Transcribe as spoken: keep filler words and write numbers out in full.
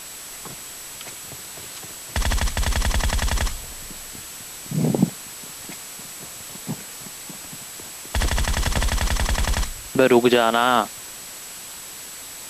बे रुक जाना।